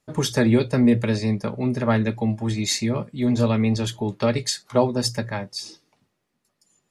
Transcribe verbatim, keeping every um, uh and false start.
La posterior també presenta un treball de composició i uns elements escultòrics prou destacats.